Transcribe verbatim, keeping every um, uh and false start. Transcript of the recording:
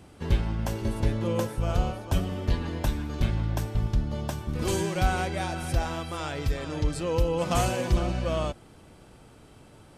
Tu ragazza mai deluso, hai rubato.